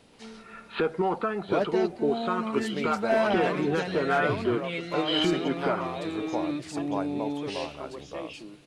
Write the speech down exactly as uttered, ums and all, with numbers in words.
Cette montagne se trouve au centre du parc national de Sud-Yukon.